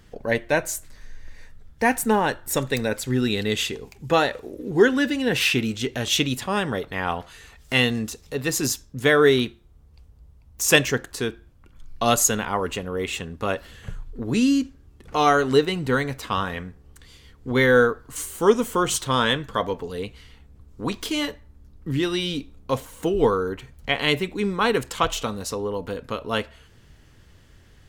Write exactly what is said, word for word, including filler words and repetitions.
right? That's that's not something that's really an issue. But we're living in a shitty a shitty time right now, and this is very centric to us and our generation. But we are living during a time where, for the first time, probably, we can't really afford, and I think we might have touched on this a little bit, but like,